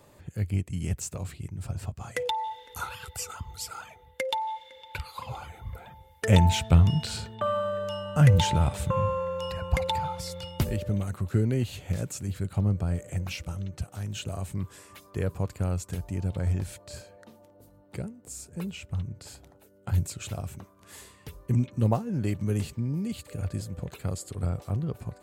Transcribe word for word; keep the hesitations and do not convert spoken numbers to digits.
Er geht jetzt auf jeden Fall vorbei. Achtsam sein. Träumen. Entspannt. Einschlafen. Der Podcast. Ich bin Marco König. Herzlich willkommen bei Entspannt Einschlafen. Der Podcast, der dir dabei hilft, ganz entspannt einzuschlafen. Im normalen Leben, wenn ich nicht gerade diesen Podcast oder andere Podcasts